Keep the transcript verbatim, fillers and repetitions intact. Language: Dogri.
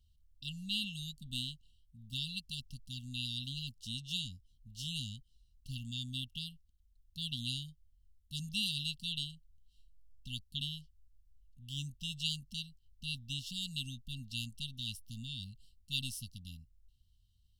अन्य लोग भी गल कथ करने वाली चीज़ां जियां थर्मामीटर, घड़ियां, कंधे वाली घड़ी, त्रकड़ी, गिनती यंत्र ते दिशा निरूपण यंत्र का इस्तेमाल कर सकते हैं।